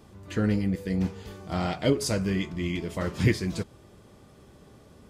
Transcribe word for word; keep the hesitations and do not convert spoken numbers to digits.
turning anything uh, outside the, the, the fireplace into